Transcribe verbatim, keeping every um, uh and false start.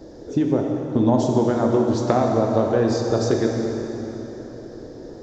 do nosso governador do estado, através da Secretaria